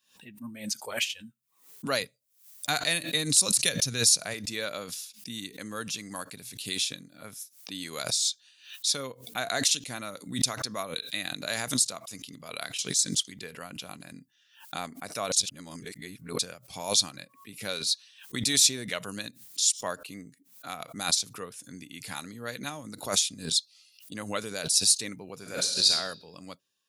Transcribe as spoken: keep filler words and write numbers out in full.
it remains a question. Right. Uh, and, and so let's get to this idea of the emerging marketification of the U S. So I actually kind of, we talked about it, and I haven't stopped thinking about it actually since we did, Ranjan. And um, I thought it's a moment to pause on it, because we do see the government sparking uh, massive growth in the economy right now. And the question is, you know, whether that's sustainable, whether that's desirable, and what